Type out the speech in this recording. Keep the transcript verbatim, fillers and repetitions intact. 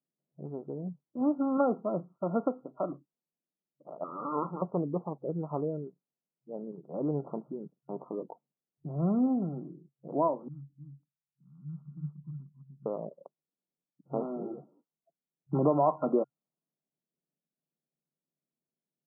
حاجة كده. اهم، نايس، نايس، هتكسب حلو. آآ إحنا أصلًا الدفعة بتاعتنا حاليًا يعني أقل من خمسين هيتخرّجوا. إمم، واو! ف إمم، الموضوع معقّد يعني.